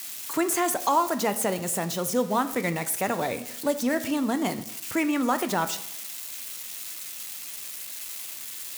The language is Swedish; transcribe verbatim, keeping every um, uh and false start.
Quince has all the jet-setting essentials you'll want for your next getaway, like European linen, premium luggage options.